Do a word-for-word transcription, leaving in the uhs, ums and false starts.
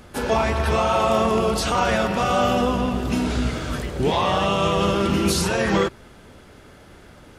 White clouds high above, once they were